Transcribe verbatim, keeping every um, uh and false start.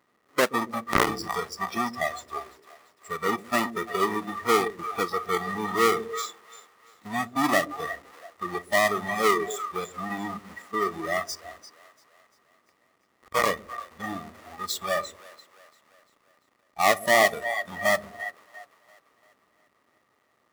But in comparison against the Gentiles do, for they think that they will be heard because of their new words. Do not be like them, for your Father knows what you need before you ask Him. Pray, then, in this way. Our Father in heaven,